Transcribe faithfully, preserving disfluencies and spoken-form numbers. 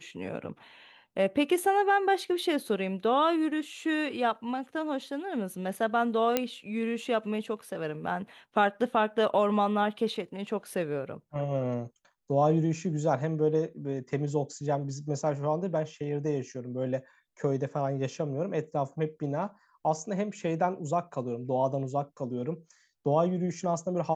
düşünüyorum. E, peki sana ben başka bir şey sorayım. Doğa yürüyüşü yapmaktan hoşlanır mısın? Mesela ben doğa iş- yürüyüşü yapmayı çok severim. Ben farklı farklı ormanlar keşfetmeyi çok seviyorum. Hmm. Doğa yürüyüşü güzel. Hem böyle, böyle temiz oksijen. Biz mesela şu anda ben şehirde yaşıyorum. Böyle köyde falan yaşamıyorum. Etrafım hep bina. Aslında hem şeyden uzak kalıyorum. Doğadan uzak kalıyorum. Doğa yürüyüşünü aslında böyle